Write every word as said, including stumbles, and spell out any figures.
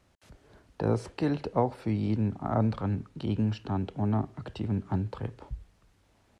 Das gilt auch für jeden anderen Gegenstand ohne aktiven Antrieb.